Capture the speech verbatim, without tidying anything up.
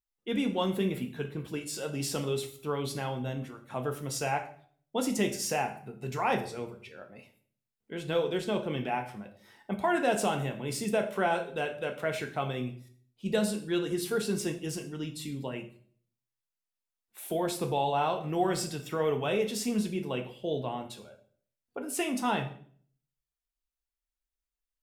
It'd be one thing if he could complete at least some of those throws now and then to recover from a sack. Once he takes a sack, the, the drive is over, Jeremy. There's no there's no coming back from it. And part of that's on him. When he sees that pre- that that pressure coming, he doesn't really, his first instinct isn't really to like force the ball out, nor is it to throw it away. It just seems to be to like hold on to it. But at the same time,